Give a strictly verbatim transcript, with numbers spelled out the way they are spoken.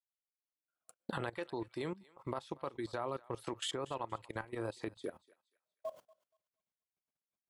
En aquest últim, va supervisar la construcció de la maquinària de setge.